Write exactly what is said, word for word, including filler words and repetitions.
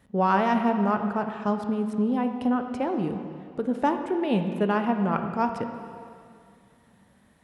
Why I have not got Housemaid's knee I cannot tell you, but the fact remains that I have not got it.